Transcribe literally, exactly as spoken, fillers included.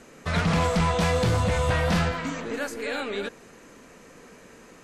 Y verás que a mí